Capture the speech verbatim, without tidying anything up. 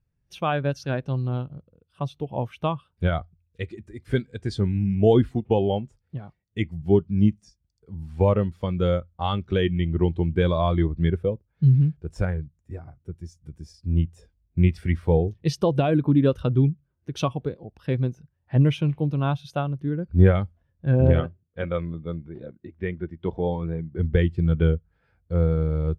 zwaaie wedstrijd, dan uh, gaan ze toch overstag. Ja, ik, ik vind het is een mooi voetballand. Ja. Ik word niet warm van de aankleding rondom Dele Alli op het middenveld. Mm-hmm. Dat zijn, ja, dat is, dat is niet, niet frivol. Is het al duidelijk hoe hij dat gaat doen? Ik zag op, op een gegeven moment Henderson komt ernaast te staan natuurlijk. Ja, uh, ja. En dan, dan ja, ik denk dat hij toch wel een, een beetje naar de uh,